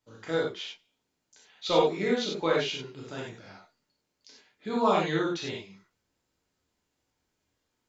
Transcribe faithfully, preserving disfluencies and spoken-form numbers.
or coach. So here's a question to think about. Who on your team